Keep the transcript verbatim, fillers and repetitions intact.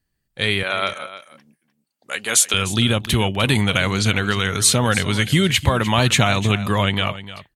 a, uh, I guess the lead up to a wedding that I was in earlier this summer, and it was a huge part of my childhood growing up.